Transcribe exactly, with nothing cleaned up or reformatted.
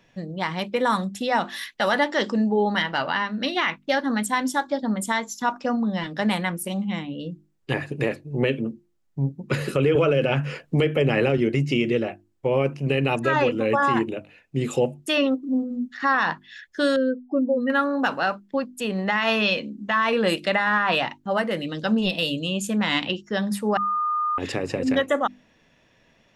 อืมอยากให้ไปลองเที่ยวแต่ว่าถ้าเกิดคุณบูมาแบบว่าไม่อยากเที่ยวธรรมชาติไม่ชอบเที่ยวธรรมชาติชอบเที่ยวเมืองก็แนะนำเซี่ยงไฮ้อ่ะเนี่ยไม่เขาเรียกว่าอะไรนะไม่ไปไหนแล้วอยู่ที่จีนนี่แหละเพราะว่าแนะนำได้ใช่หมดเลยเพราะว่า จีนแหละมีครบจริงคุณค่ะคือคุณบูมไม่ต้องแบบว่าพูดจีนได้ได้เลยก็ได้อะเพราะว่าเดี๋ยวนี้มันก็มีไอ้นี่ใช่ไหมไอ้เครื่องช่วยอ่าใช่ใช่ใช่ ก็จะบอก